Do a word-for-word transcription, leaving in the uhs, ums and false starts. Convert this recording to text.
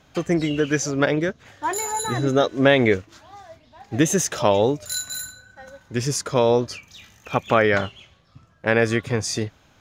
So thinking that this is mango. This is not mango. This is called. This is called papaya, and as you can see,